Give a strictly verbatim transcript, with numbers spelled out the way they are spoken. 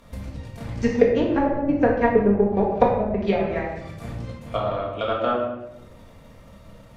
जिसमें एक हजार की संख्या में लोगों को पसंद किया गया है। लगातार